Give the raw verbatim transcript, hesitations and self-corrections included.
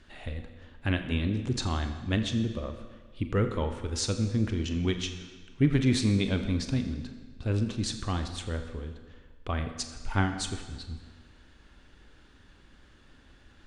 head, and at the end of the time mentioned above, he broke off with a sudden conclusion which, reproducing the opening statement, pleasantly surprised Sir Ethelred by its apparent swiftness.